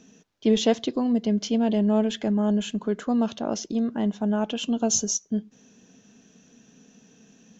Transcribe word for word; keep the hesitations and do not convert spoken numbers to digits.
Die Beschäftigung mit dem Thema der nordisch-germanischen Kultur machte aus ihm einen fanatischen Rassisten.